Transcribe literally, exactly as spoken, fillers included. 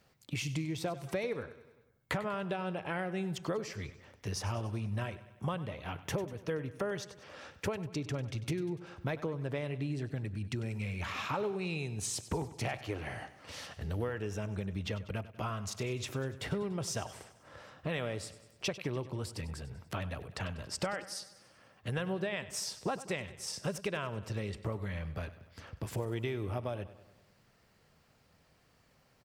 You should do yourself a favor. Come on down to Arlene's Grocery this Halloween night, Monday, October thirty-first, twenty twenty-two. Michael and the Vanities are going to be doing a Halloween spooktacular. And the word is I'm going to be jumping up on stage for a tune myself. Anyways, check your local listings and find out what time that starts. And then we'll dance. Let's dance. Let's get on with today's program. But before we do, how about a